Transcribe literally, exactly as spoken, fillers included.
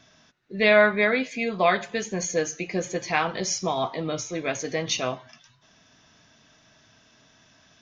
There are very few large businesses because the town is small and mostly residential.